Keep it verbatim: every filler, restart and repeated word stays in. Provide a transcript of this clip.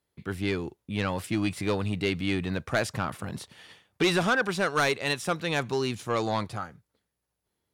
pay-per-view, you know, a few weeks ago when he debuted in the press conference. But he's one hundred percent right, and it's something I've believed for a long time.